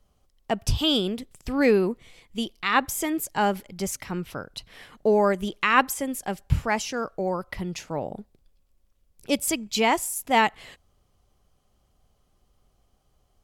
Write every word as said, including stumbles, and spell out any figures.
obtained through the absence of discomfort or the absence of pressure or control. It suggests that